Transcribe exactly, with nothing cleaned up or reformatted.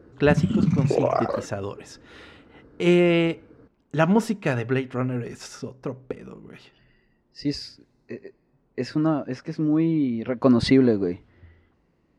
clásicos con wow. sintetizadores. Eh, la música de Blade Runner es otro pedo, güey. Sí, es, es una, es que es muy reconocible, güey.